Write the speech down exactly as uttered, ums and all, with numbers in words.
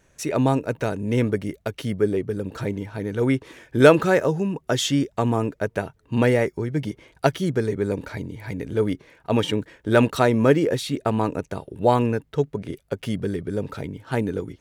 ꯁꯤ ꯑꯃꯥꯡ ꯑꯇꯥ ꯅꯦꯝꯕꯒꯤ ꯑꯀꯤꯕ ꯂꯩꯕ ꯂꯝꯈꯥꯏꯅꯤ ꯍꯥꯏꯅ ꯂꯧꯏ꯫ ꯂꯝꯈꯥꯏ ꯑꯍꯨꯝ ꯑꯁꯤ ꯑꯃꯥꯡ ꯑꯇꯥ ꯃꯌꯥꯏ ꯑꯣꯏꯕꯒꯤ ꯑꯀꯤꯕ ꯂꯩꯕ ꯂꯝꯈꯥꯏꯅꯤ ꯍꯥꯏꯅ ꯂꯧꯏ꯫ ꯑꯃꯁꯨꯡ ꯂꯝꯈꯥꯏ ꯃꯔꯤ ꯑꯁꯤ ꯑꯃꯥꯡ ꯑꯇꯥ ꯋꯥꯡꯅ ꯊꯣꯛꯄꯒꯤ ꯑꯀꯤꯕ ꯂꯩꯕ ꯂꯝꯈꯥꯏꯅꯤ ꯍꯥꯏꯅ ꯂꯧꯏ꯫